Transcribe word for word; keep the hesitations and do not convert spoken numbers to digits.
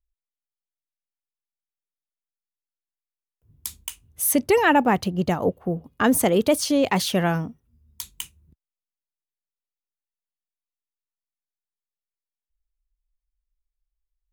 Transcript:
Sittin a raba ta gida uku, amsar ita ce ashirin.